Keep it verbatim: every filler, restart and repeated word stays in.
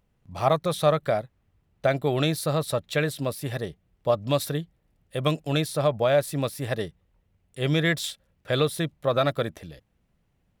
ଭାରତ ସରକାର ତାଙ୍କୁ ଉଣେଇଶ ଶହ ସତଚାଳିଶ ମସିହାରେ ପଦ୍ମଶ୍ରୀ ଏବଂ ଉଣେଇଶ ଶହ ବୟାଶି ମସିହାରେ ଏମିରିଟସ୍ ଫେଲୋସିପ୍ ପ୍ରଦାନ କରିଥିଲେ ।